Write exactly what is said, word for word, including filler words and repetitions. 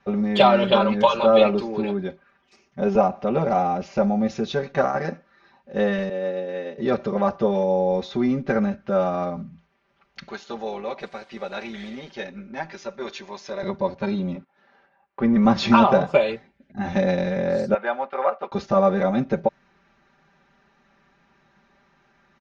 chiaro, chiaro, un po' dall'università, dallo all'avventura. studio. Esatto, allora ci siamo messi a cercare e io ho trovato su internet eh, questo volo che partiva da Rimini, che neanche sapevo ci fosse l'aeroporto a Rimini, quindi immagina Ah, te. ok. Eh, l'abbiamo trovato, costava veramente poco.